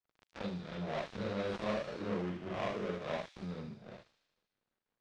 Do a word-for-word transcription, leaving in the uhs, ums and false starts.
and, and watching it. And I thought, you know, we, we have it as option, and